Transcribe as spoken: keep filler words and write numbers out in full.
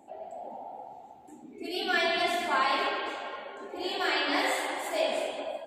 three minus five, three minus six.